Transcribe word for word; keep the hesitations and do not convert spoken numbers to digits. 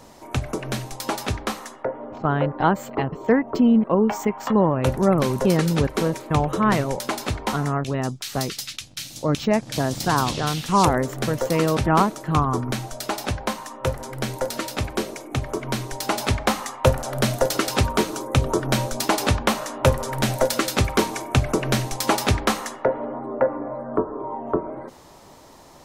Find us at thirteen oh six Lloyd Road in Wickliffe, Ohio, on our website, or check us out on cars for sale dot com.